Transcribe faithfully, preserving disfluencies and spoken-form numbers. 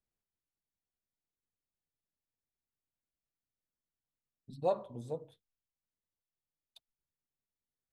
بالظبط بالظبط.